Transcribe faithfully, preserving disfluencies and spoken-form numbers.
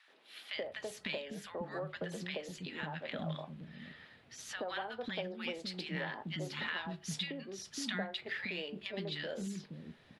fit the space or work with the space that you have available. So one of the planned ways to do that is to have students start to create images